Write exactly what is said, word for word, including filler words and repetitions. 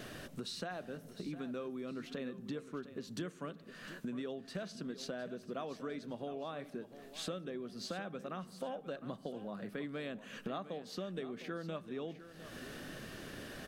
The Sabbath, even though we understand it different, it's different than the Old Testament Sabbath, but I was raised my whole life that Sunday was the Sabbath, and I thought that my whole life, amen. And I thought Sunday was sure enough the Old